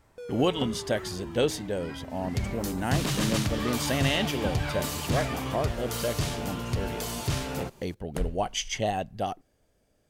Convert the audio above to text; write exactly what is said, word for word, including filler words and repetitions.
The Woodlands, Texas at Do-Si-Do's on the twenty-ninth, and then going to be in San Angelo, Texas, right in the heart of Texas on the thirtieth of April. Go to watch chad dot com.